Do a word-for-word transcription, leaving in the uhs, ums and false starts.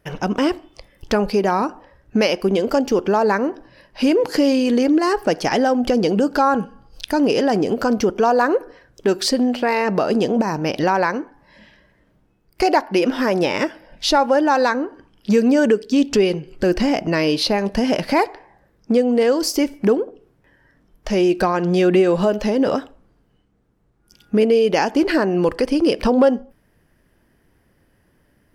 ấm áp. Trong khi đó, mẹ của những con chuột lo lắng hiếm khi liếm láp và chải lông cho những đứa con. Có nghĩa là những con chuột lo lắng được sinh ra bởi những bà mẹ lo lắng. Cái đặc điểm hòa nhã so với lo lắng dường như được di truyền từ thế hệ này sang thế hệ khác. Nhưng nếu Steve đúng, thì còn nhiều điều hơn thế nữa. Minnie đã tiến hành một cái thí nghiệm thông minh.